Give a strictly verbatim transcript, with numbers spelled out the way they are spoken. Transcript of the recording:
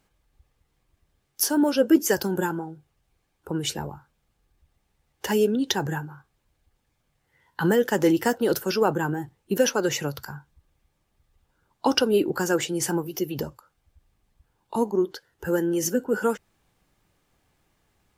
Co może być za tą bramą? Pomyślała. Tajemnicza brama. Amelka delikatnie otworzyła bramę i weszła do środka. Oczom jej ukazał się niesamowity widok. Ogród pełen niezwykłych roślin.